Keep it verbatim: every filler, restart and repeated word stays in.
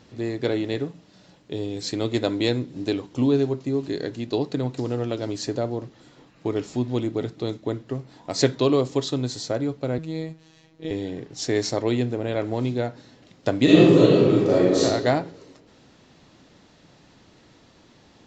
de Carabineros, eh, sino que también de los clubes deportivos, que aquí todos tenemos que ponernos la camiseta por, por el fútbol y por estos encuentros, hacer todos los esfuerzos necesarios para que eh, se desarrollen de manera armónica. También acá